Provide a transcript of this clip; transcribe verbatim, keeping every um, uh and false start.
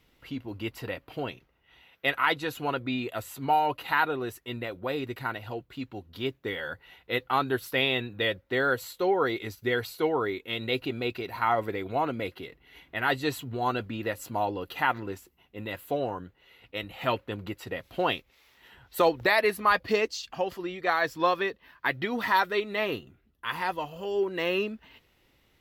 people get to that point. And I just want to be a small catalyst in that way to kind of help people get there and understand that their story is their story and they can make it however they want to make it. And I just want to be that small little catalyst in that form and help them get to that point. So that is my pitch. Hopefully you guys love it. I do have a name. I have a whole name.